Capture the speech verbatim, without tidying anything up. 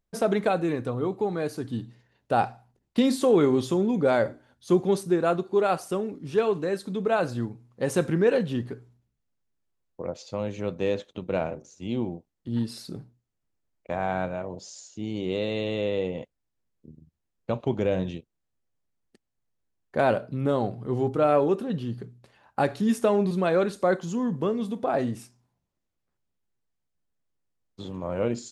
Essa brincadeira então, eu começo aqui. Tá. Quem sou eu? Eu sou um lugar. Sou considerado o coração geodésico do Brasil. Essa é a primeira dica. Coração geodésico do Brasil. Isso. Cara, você é Campo Grande. Cara, não. Eu vou para outra dica. Aqui está um dos maiores parques urbanos do país. Dos maiores